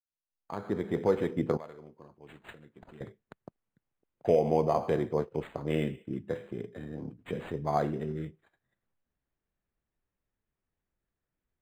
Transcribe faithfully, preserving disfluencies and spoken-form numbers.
Anche perché poi cerchi di trovare comunque una posizione che ti è comoda per i tuoi spostamenti, perché eh, cioè, se vai e